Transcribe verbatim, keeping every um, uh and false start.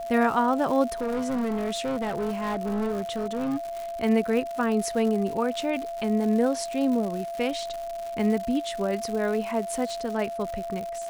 There are all the old toys in the nursery that we had when we were children, and the grapevine swing in the orchard, and the mill stream where we fished, and the beech woods where we had such delightful picnics.